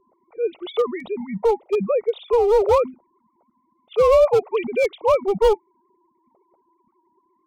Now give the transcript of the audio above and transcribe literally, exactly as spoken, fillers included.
Because for some reason we both did like a solo one. So hopefully the next one will go